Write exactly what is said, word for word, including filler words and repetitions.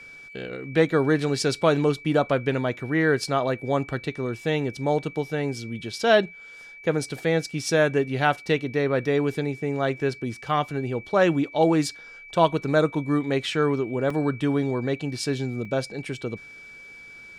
Uh, Baker originally says, probably the most beat up I've been in my career. It's not like one particular thing. It's multiple things, as we just said. Kevin Stefanski said that you have to take it day by day with anything like this, but he's confident he'll play. We always talk with the medical group, make sure that whatever we're doing, we're making decisions in the best interest of the